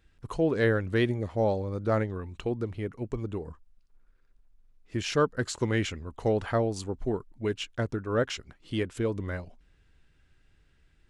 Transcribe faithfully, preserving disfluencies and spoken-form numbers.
The cold air invading the hall and the dining room told them he had opened the door. His sharp exclamation recalled Howell's report, which, at their direction, he had failed to mail.